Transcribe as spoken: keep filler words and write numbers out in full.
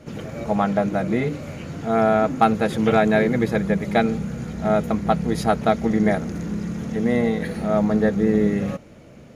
komandan tadi, eh, Pantai Sumberanyar ini bisa dijadikan eh, tempat wisata kuliner. Ini eh, menjadi